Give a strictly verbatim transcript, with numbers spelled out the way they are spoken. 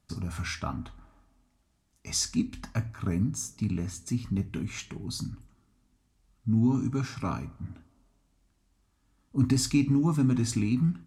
oder Verstand. Es gibt eine Grenze, die lässt sich nicht durchstoßen, nur überschreiten. Und das geht nur, wenn wir das Leben